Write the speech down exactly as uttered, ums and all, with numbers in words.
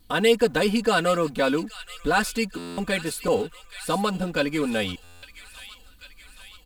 అనేక దైహిక అనారోగ్యాలు ప్లాస్టిక్ బ్రోన్కైటిస్తో సంబంధం కలిగి ఉన్నాయి.